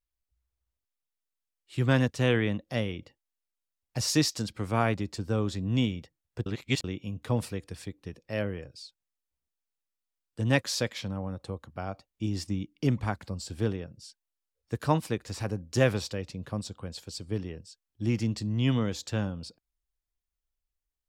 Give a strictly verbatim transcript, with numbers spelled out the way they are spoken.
Humanitarian aid. Assistance provided to those in need, particularly in conflict-affected areas. The next section I want to talk about is the impact on civilians. The conflict has had a devastating consequence for civilians, leading to numerous terms